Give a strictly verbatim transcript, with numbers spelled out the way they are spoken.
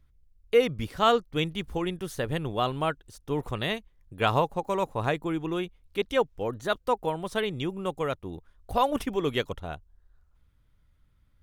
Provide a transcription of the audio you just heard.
এই বিশাল twenty four into seven Walmart ষ্টোৰখনে গ্ৰাহকসকলক সহায় কৰিবলৈ কেতিয়াও পৰ্যাপ্ত কৰ্মচাৰী নিয়োগ নকৰাটো খং উঠিবলগীয়া কথা।